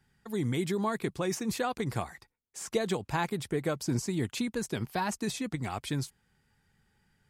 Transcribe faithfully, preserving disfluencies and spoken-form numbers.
every major marketplace and shopping cart. Schedule package pickups and see your cheapest and fastest shipping options.